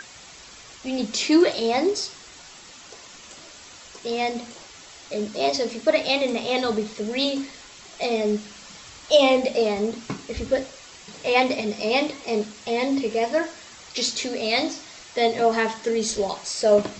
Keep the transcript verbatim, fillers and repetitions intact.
you need two ands and an and. So if you put an and and an and, it'll be three and and and. If you put and and and and and together, just two ands, then it'll have three slots. So